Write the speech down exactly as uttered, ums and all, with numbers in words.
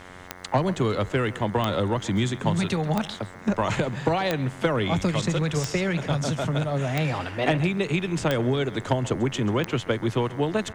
I went to a, a Ferry con- Brian, a Roxy Music concert. You went to a what? A, a Brian Ferry concert. I thought concert. you said you went to a Ferry concert from it. I was like, hang on a minute. And he he didn't say a word at the concert, which in retrospect we thought, well, that's